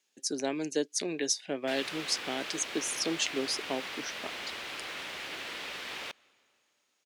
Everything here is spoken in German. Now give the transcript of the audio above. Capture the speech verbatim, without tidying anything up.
Zusammensetzung des Verwaltungsrates bis zum Schluss aufgespart.